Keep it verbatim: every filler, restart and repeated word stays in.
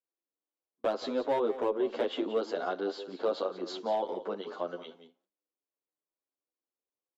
But Singapore will probably catch it worse than others because of its small open economy.